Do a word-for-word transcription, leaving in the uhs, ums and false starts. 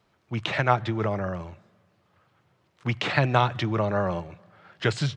We cannot do it on our own. We cannot do it on our own. Just as